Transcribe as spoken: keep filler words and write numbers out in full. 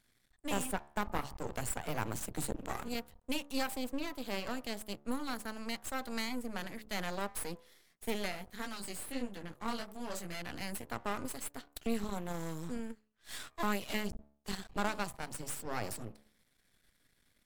niin. tässä tapahtuu tässä elämässä, kysyn vaan. Jep. Niin, ja siis mieti hei oikeasti, me ollaan saanut, me, saatu meidän ensimmäinen yhteinen lapsi silleen, että hän on siis syntynyt alle vuosi meidän ensitapaamisesta. Ihanaa. Mm. Ai että. Mä rakastan siis sua ja sun